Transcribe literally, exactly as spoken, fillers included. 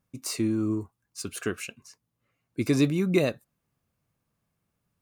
to subscriptions. Because if you get